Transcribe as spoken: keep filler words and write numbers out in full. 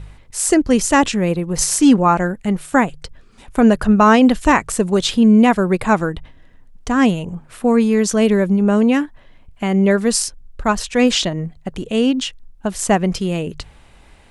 simply saturated with seawater and fright, from the combined effects of which he never recovered, dying four years later of pneumonia and nervous prostration at the age of seventy-eight.